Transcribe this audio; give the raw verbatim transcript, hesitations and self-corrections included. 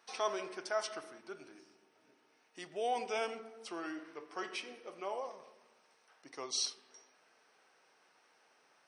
coming catastrophe, didn't he? He warned them through the preaching of Noah, because